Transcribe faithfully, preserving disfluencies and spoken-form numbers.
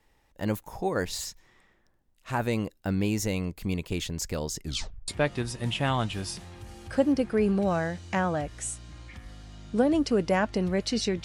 And of course, having amazing communication skills is perspectives and challenges. Couldn't agree more, Alex. Learning to adapt enriches your